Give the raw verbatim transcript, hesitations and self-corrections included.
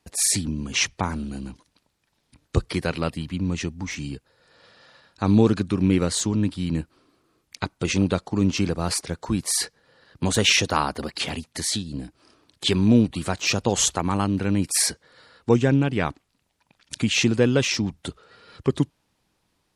zim, spannano, perché tarlati prima c'è bucia. Amore che dormeva a sonno china, appacenuto a culo in cielo per astra a quiz, mo s'è scetato per chiaritta sina, che muti, faccia tosta, malandranezza, voglio annarià, che scilla dell'asciutto, per tutto